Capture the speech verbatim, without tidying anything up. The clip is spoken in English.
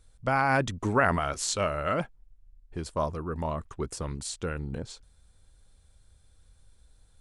"Bad grammar, sir," his father remarked with some sternness.